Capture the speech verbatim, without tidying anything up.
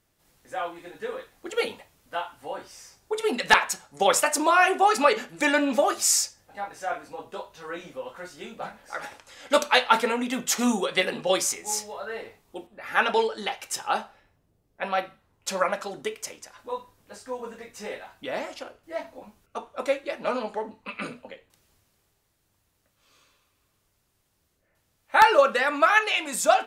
Is that how you're going to do it? What do you mean? That voice. What do you mean, that voice? That's my voice, my villain voice. I can't decide if it's more Doctor Evil or Chris Eubanks. Look, I, I can only do two villain voices. Well, what are they? Well, Hannibal Lecter and my tyrannical dictator. Well, let's go with the dictator. Yeah, shall I? Yeah, go on. Oh, okay, yeah, no, no, no problem. Okay. Hello there, my name is Zoltan.